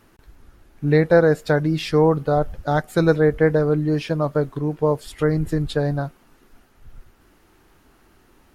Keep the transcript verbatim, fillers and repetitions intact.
Later a study showed that accelerated evolution of a group of strains in China.